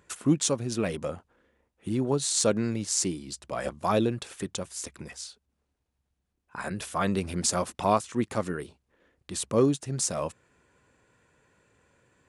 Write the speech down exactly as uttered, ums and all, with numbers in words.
fruits of his labor, he was suddenly seized by a violent fit of sickness, and finding himself past recovery, disposed himself